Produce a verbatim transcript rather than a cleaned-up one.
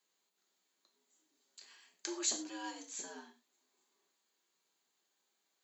тоже нравится